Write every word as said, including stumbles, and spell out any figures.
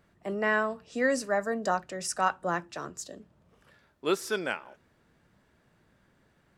And now, here is Reverend Doctor Scott Black Johnston. Listen now.